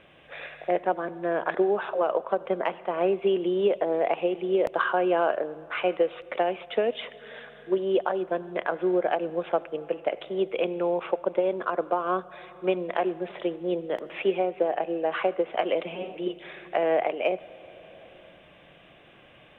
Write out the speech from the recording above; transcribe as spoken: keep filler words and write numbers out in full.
طبعا أروح وأقدم التعازي لأهالي ضحايا حادث كرايست تشيرش، وأيضا أزور المصابين. بالتأكيد أنه فقدان أربعة من المصريين في هذا الحادث الإرهابي الآتي